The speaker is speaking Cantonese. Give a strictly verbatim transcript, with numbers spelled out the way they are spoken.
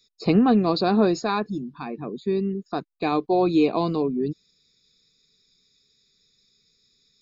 請問我想去沙田排頭村佛教般若安老院